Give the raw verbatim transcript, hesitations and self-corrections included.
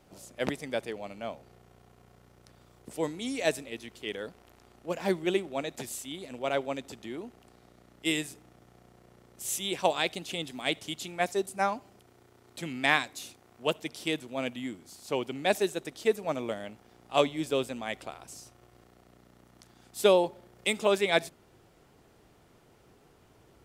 everything that they want to know. For me as an educator, what I really wanted to see and what I wanted to do is see how I can change my teaching methods now to match what the kids wanted to use. So the methods that the kids want to learn, I'll use those in my class. So in closing, I just